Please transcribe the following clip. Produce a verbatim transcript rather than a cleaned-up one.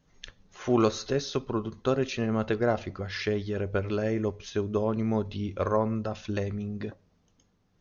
Fu lo stesso produttore cinematografico a scegliere per lei lo pseudonimo di Rhonda Fleming.